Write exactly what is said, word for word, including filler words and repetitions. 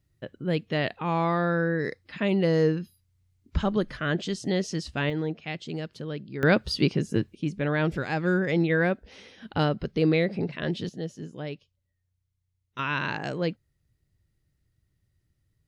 like that our kind of public consciousness is finally catching up to like Europe's, because it, he's been around forever in Europe. Uh, but the American consciousness is like, uh, like